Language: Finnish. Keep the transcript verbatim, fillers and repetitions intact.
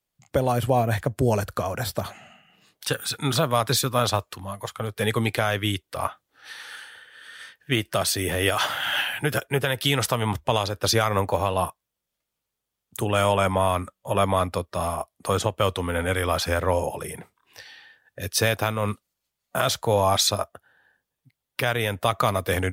pelaisi vaan ehkä puolet kaudesta. Se, se, no se vaatisi jotain sattumaa, koska nyt ei niin mikään ei viittaa, viittaa siihen. Ja nyt, nyt ne kiinnostavimmat palaset tässä Jarnon kohdalla tulee olemaan, olemaan tota, toi sopeutuminen erilaiseen rooliin. Et se, että hän on S K A:ssa kärjen takana tehnyt